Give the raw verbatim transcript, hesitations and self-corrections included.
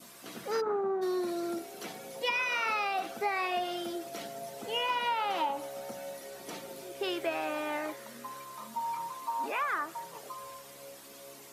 Ừ, yeah, say, yeah. Hey, bear. Yeah.